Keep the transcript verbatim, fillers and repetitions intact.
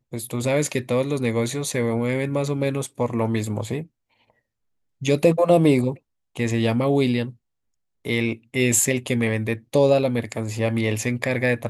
Pues tú sabes que todos los negocios se mueven más o menos por lo mismo, ¿sí? Yo tengo un amigo que se llama William. Él es el que me vende toda la mercancía a mí. Él se encarga de